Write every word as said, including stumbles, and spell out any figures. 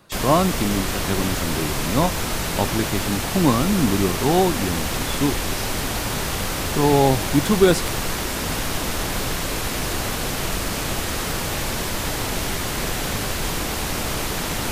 주간 김민사 백 원이 선보이거든요. 어플리케이션 콩은 무료로 이용하실 수 있습니다. 또 유튜브에서